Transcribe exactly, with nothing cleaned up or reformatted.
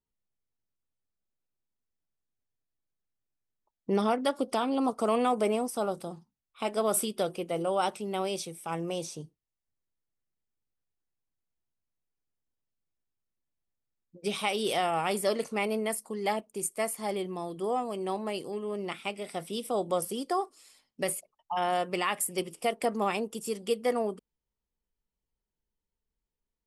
النهارده كنت عامله مكرونه وبانيه وسلطه. حاجه بسيطه كده، اللي هو اكل نواشف على الماشي. دي حقيقه، عايزه اقولك مع ان الناس كلها بتستسهل الموضوع وان هم يقولوا ان حاجه خفيفه وبسيطه. بس آه بالعكس، ده بتكركب مواعين كتير جدا.